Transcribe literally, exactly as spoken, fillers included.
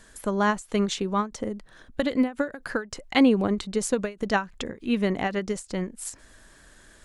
It's the last thing she wanted, but it never occurred to anyone to disobey the doctor, even at a distance.